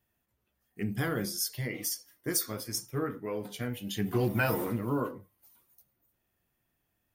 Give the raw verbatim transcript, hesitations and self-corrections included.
In Perez's case, this was his third World Championship gold medal in a row.